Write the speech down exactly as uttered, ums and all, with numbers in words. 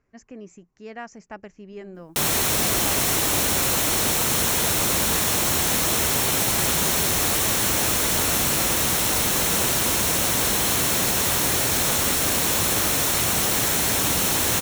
Es que ni siquiera se está percibiendo.